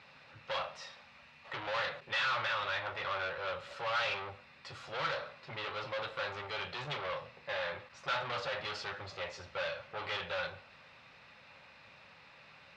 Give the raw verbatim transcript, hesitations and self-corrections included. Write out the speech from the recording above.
But, good morning. Now Mal and I have the honor of flying to Florida to meet up with some other friends and go to Disney World. And it's not the most ideal circumstances, but we'll get it done.